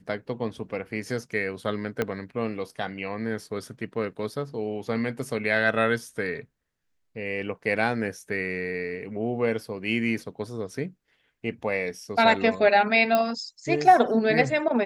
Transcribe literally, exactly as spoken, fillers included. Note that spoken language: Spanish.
contacto con superficies que usualmente, por ejemplo, en los camiones o ese tipo de cosas, o usualmente solía agarrar este, eh, lo que eran este, Ubers o Didis o cosas así, y pues, o sea, Para que lo, fuera menos, sí, es, claro, uno en ese momento